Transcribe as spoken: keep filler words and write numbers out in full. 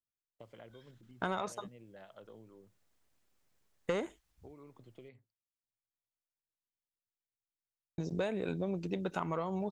طب في الالبوم الجديد انا اصلا الاغاني اللي اقول قول ايه قول قول كنت بتقول ايه؟ بالنسبه لي الالبوم الجديد بتاع مروان